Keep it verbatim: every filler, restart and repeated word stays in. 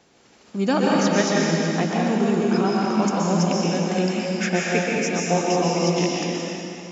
Without this president, I probably would come because the most important thing in traffic in Singapore is always jammed.